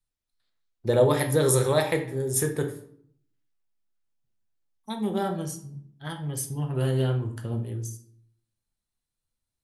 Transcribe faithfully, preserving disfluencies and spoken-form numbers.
ده لو واحد زغزغ واحد ستة. عم بقى مس... عم مسموح بقى يعمل كلام ايه بس.